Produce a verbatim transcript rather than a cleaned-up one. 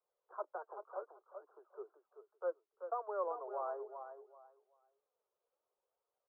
cut back on coke, which was good. But somewhere along the way,